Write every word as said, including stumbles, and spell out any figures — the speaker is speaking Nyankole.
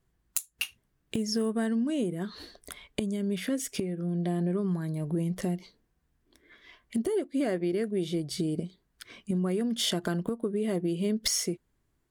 Eizooba rimwera enyamaishwa zikerundanira omu mwanya gw'entare. Entare ku yabiire egwijegiire embwa y'omu kishaka nikwe kubiiha biiha empisi.